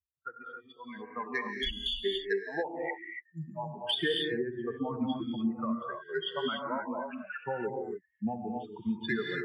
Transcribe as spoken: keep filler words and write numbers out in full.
традиционное управление технологией, все есть возможности коммуникации. То есть самое главное, что школы могут коммуницировать